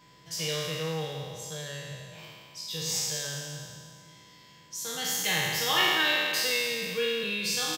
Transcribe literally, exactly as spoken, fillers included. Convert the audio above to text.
Of it all, so it's just uh, some escape. So I hope to bring you some